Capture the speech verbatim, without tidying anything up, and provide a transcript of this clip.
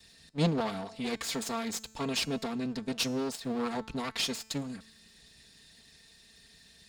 Meanwhile, he exercised punishment on individuals who were obnoxious to him.